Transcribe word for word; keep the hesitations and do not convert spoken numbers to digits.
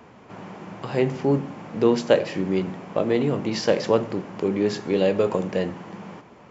a handful those types remain but many of these sites want to produce reliable content